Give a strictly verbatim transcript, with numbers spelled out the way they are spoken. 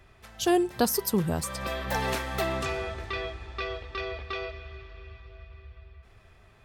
Schön, dass du zuhörst.